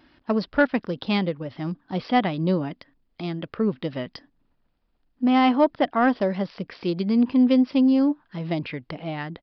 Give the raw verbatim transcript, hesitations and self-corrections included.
I was perfectly candid with him. I said I knew it, and approved of it. "May I hope that Arthur has succeeded in convincing you?" I ventured to add.